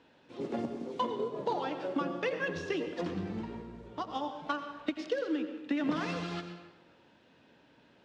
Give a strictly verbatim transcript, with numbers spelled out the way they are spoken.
Oh, boy, my favorite seat. Uh-oh. Uh, excuse me, do you mind?